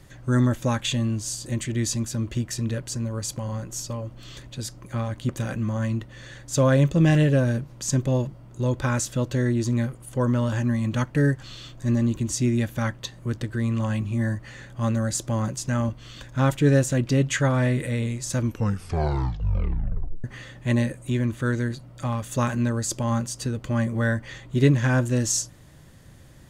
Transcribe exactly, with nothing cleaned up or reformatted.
room reflections, introducing some peaks and dips in the response. So just uh, keep that in mind. So I implemented a simple low pass filter using a four millihenry inductor, and then you can see the effect with the green line here on the response. Now after this I did try a seven point five, and it even further uh, flattened the response to the point where you didn't have this